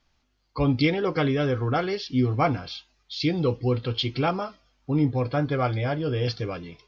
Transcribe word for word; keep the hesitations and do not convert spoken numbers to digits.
Contiene localidades rurales y urbanas, siendo Puerto Chiclama un importante balneario de este valle.